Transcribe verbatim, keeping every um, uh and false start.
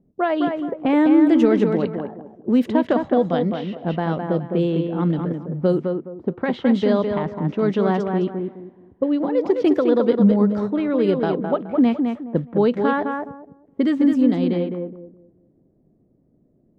Right, and, and the Georgia boycott. We've talked a whole bunch about the big omnibus vote suppression bill passed in Georgia last week, but we wanted to think a little bit more clearly about what connects the boycott, Citizens United,